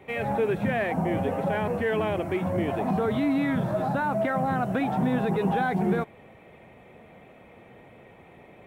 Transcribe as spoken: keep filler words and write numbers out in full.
Dance to the shag music, the South Carolina beach music. So you use the South Carolina beach music in Jacksonville?